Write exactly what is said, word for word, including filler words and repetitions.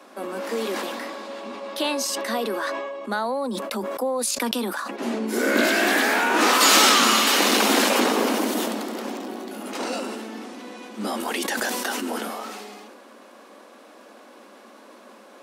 報いるべく剣士カイルは魔王に特攻を仕掛けるが、守りたかったものは